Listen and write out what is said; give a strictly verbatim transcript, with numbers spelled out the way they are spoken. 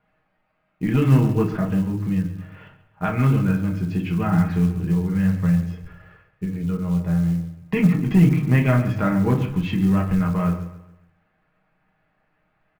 You don't know what Captain Hook means. I'm not the one that's going to teach you. Go and ask your, your women friends if you don't know what I mean. Think, think, Megan Thee Stallion, what could she be rapping about?